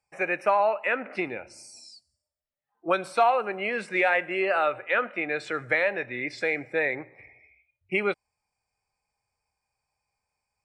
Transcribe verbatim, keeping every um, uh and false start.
that it's all emptiness. When Solomon used the idea of emptiness or vanity, same thing, he was